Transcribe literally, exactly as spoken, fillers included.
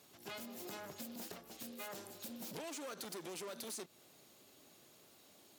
Bonjour à toutes et bonjour à tous.